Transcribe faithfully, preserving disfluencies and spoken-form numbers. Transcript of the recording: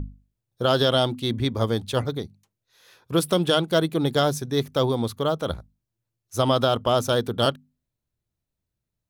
राजाराम की भी भवें चढ़ गई। रुस्तम जानकारी को निगाह से देखता हुआ मुस्कुराता रहा। जमादार पास आए तो डांट,